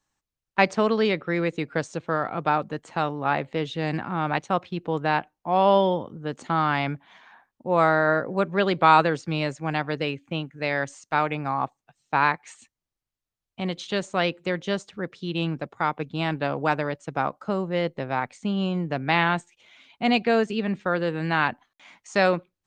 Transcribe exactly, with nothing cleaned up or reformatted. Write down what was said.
I totally agree with you, Christopher, about the tele vision. Um, I tell people that all the time. Or what really bothers me is whenever they think they're spouting off facts. And it's just like they're just repeating the propaganda, whether it's about COVID, the vaccine, the mask, and it goes even further than that. So